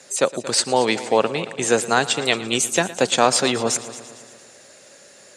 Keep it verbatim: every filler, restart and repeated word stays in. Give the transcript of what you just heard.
у письмовій формі із зазначенням місця та часу його